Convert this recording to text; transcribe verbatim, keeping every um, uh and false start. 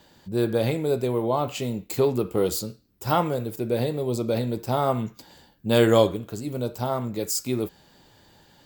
the behemoth that they were watching killed a person, tamen, if the behemoth was a behemoth tam, nerogen, because even a tam gets skila.